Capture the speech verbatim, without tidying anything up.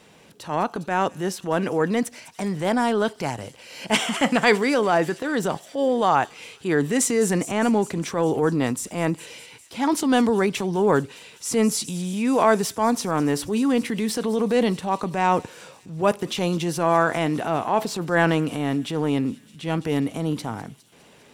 talk about this one ordinance, and then I looked at it and I realized that there is a whole lot here. This is an animal control ordinance, and Councilmember Rachel Lord, since you are the sponsor on this, will you introduce it a little bit and talk about what the changes are? And uh, Officer Browning and Jillian, jump in anytime.